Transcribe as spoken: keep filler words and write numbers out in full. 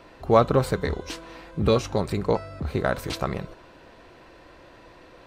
cuatro C P Us, dos coma cinco gigahercios también.